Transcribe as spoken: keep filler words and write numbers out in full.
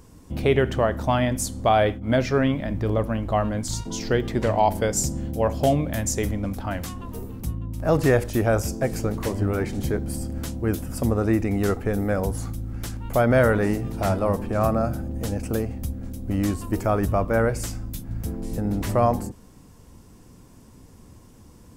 cater to our clients by measuring and delivering garments straight to their office or home and saving them time. L G F G has excellent quality relationships with some of the leading European mills, primarily uh, Loro Piana in Italy. We use Vitali Barberis in France.